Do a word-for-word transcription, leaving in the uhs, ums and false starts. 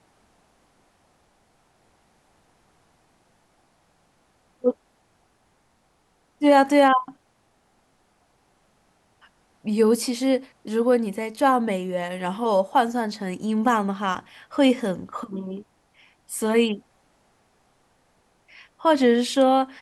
对呀，对呀，尤其是如果你在赚美元，然后换算成英镑的话，会很亏。所以，或者是说，